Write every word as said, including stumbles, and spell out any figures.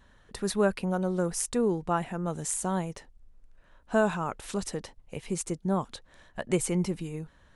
It was working on a low stool by her mother's side. Her heart fluttered, if his did not, at this interview,